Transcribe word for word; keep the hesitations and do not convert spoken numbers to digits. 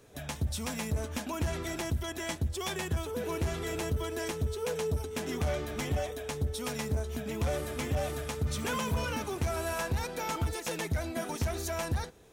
Chulida, money in for day, Chulida, money in for day, Chulida. You work me like Chulida, you work me like Chulida.